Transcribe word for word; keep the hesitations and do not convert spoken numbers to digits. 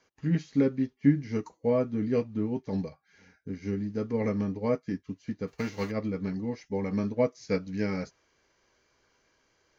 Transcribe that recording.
plus l'habitude, je crois, de lire de haut en bas. Je lis d'abord la main droite et tout de suite après, je regarde la main gauche. Bon, la main droite, ça devient